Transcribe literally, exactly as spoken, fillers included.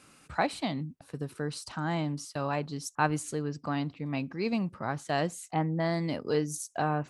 depression for the first time. So I just obviously was going through my grieving process. And then it was uh,